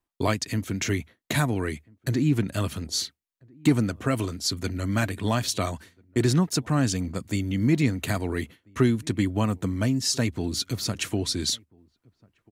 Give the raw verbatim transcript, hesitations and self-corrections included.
light infantry, cavalry, and even elephants. Given the prevalence of the nomadic lifestyle, it is not surprising that the Numidian cavalry proved to be one of the main staples of such forces.